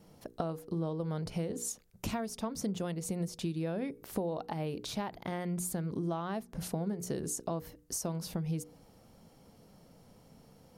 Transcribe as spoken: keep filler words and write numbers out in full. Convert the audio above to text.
of Lola Montez. Karis Thompson joined us in the studio for a chat and some live performances of songs from his